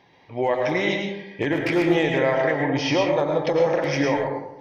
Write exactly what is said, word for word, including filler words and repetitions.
Bouakli est le pionnier de la révolution dans notre région.